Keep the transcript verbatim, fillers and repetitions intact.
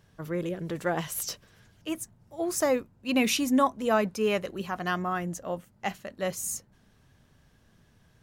are really underdressed. It's also, you know, she's not the idea that we have in our minds of effortless